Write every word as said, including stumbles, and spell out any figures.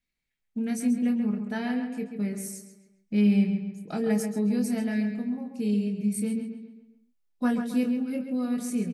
Una simple mortal que pues eh, la escogió, o sea, la ven como que dicen, cualquier mujer pudo haber sido.